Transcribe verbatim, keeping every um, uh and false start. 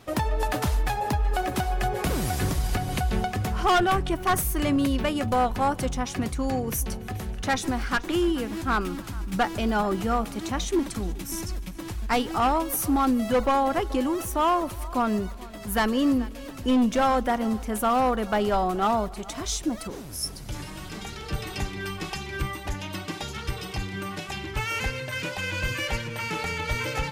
حالا که فصل میوه باغات چشم توست، چشم حقیر هم به عنایات چشم توست. ای آسمان دوباره گلو صاف کن، زمین اینجا در انتظار بیانات چشم توست.